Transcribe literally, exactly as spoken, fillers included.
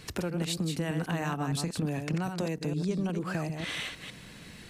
pro dnešní den a já vám řeknu, jak na to je to jednoduché.